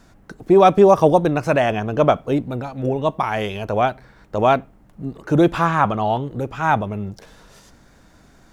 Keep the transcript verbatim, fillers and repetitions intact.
พี่ว่าพี่ว่าเขาก็เป็นนักแสดงไงมันก็แบบเอ้ยมันก็มูนก็ไปไงแต่ว่าแต่ว่าคือด้วยภาพอะน้องด้วยภาพอะมัน